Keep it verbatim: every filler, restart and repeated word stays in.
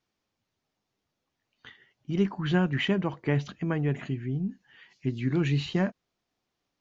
Il est cousin du chef d'orchestre Emmanuel Krivine et du logicien